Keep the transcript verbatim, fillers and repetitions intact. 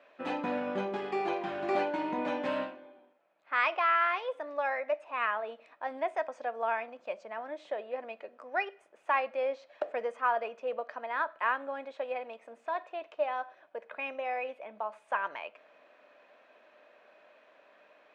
Hi guys, I'm Laura Vitale. On this episode of Laura in the Kitchen, I want to show you how to make a great side dish for this holiday table coming up. I'm going to show you how to make some sauteed kale with cranberries and balsamic.